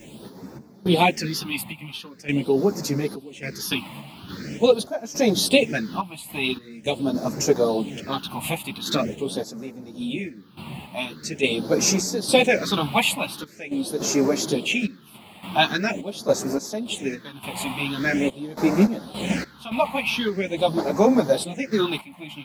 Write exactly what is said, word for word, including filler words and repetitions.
We had Theresa May speaking a short time ago. What did you make of what she had to say? Well, it was quite a strange statement. Obviously, the government have triggered Article fifty to start the process of leaving the E U uh, today, but she set out a sort of wish list of things that she wished to achieve. Uh, and that wish list was essentially the benefits of being a member of the European Union. So I'm not quite sure where the government are going with this, and I think the only conclusion